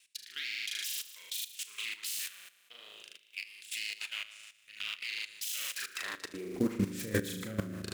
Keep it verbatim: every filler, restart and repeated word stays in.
to be important affairs of government.